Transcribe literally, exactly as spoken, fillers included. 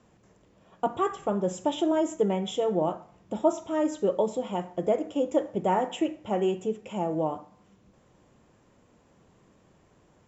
apart from the specialised dementia ward the hospice will also have a dedicated paediatric palliative care ward